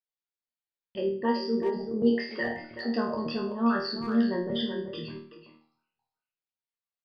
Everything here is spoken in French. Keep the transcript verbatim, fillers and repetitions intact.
Elle passe au groupe mixte tout en continuant à soutenir la majorité.